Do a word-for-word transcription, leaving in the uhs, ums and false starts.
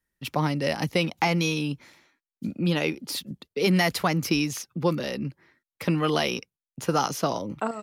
behind it. I think any, you know, in their twenties woman can relate to that song. Oh,